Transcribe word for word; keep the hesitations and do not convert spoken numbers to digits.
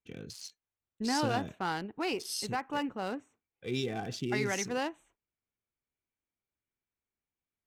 Just No, that's set fun. Wait, is that Glenn Close? Yeah, she Are you ready is for this?